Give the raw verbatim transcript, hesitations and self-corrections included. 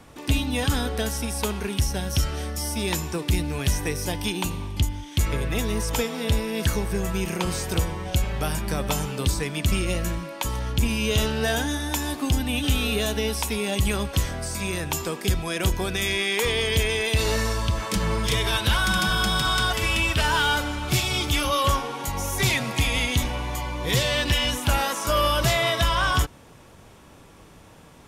Piñatas y sonrisas, siento que no estés aquí. En el espejo veo mi rostro, va acabándose mi piel. Y en la agonía de este año siento que muero con él. Llega Navidad y yo sin ti en esta soledad.